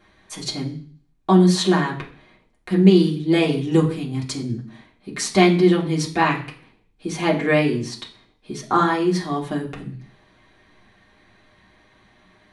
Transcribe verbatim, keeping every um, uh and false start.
said him. On a slab, Camille lay looking at him, extended on his back, his head raised, his eyes half open.